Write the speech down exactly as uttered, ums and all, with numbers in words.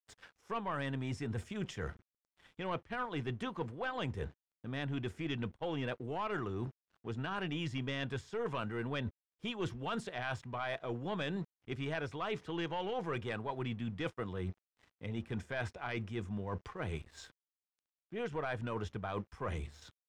from our enemies in the future. You know, apparently the Duke of Wellington, the man who defeated Napoleon at Waterloo, was not an easy man to serve under, and when he was once asked by a woman if he had his life to live all over again, what would he do differently? And he confessed, I'd give more praise. Here's what I've noticed about praise.